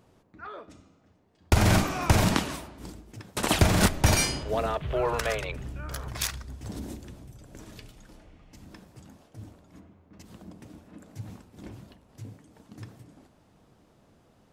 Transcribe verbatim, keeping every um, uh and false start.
One op four remaining.